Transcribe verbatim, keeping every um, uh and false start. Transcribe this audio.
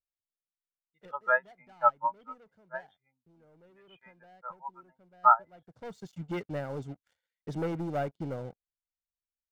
It, it, that died. Maybe it'll come back. You know, maybe it'll come back. Hopefully it'll come back. But like the closest you get now is is maybe like, you know,